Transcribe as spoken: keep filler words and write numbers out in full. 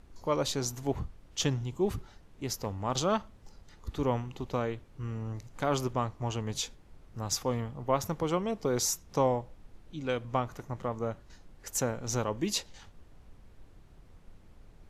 składa się z dwóch czynników. Jest to marża, którą tutaj hmm, każdy bank może mieć na swoim własnym poziomie. To jest to, ile bank tak naprawdę chce zarobić.